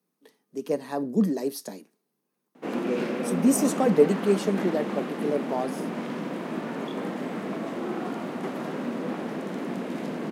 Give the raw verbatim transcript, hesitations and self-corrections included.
they can have good lifestyle. So this is called dedication to that particular cause.